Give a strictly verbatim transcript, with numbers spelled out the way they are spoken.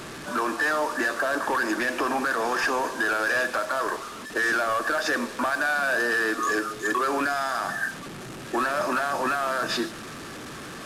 Don Teo, de acá el corregimiento número ocho de la vereda del Tatabro. Eh, la otra semana eh, eh, tuve una, una, una, una